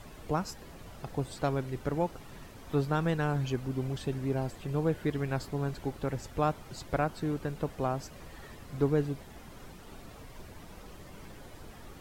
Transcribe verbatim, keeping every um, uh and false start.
plast ako stavebný prvok. To znamená, že budú musieť vyrásť nové firmy na Slovensku, ktoré spracujú tento plast, dovezú